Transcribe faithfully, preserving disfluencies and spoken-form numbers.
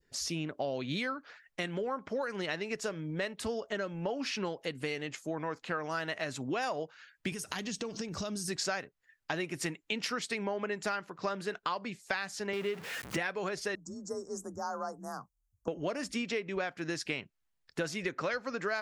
seen all year. And more importantly, I think it's a mental and emotional advantage for North Carolina as well, because I just don't think Clemson's excited. I think it's an interesting moment in time for Clemson. I'll be fascinated. Dabo has said D J is the guy right now. But what does D J do after this game? Does he declare for the draft